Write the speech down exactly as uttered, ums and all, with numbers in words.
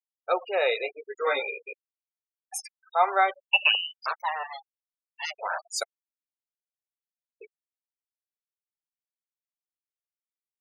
Okay, thank you for joining me. Comrade. So